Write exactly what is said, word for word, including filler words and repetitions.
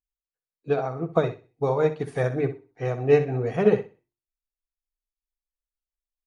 Li Ewropayê bawayekî fermî û peyamnêrên wê hene?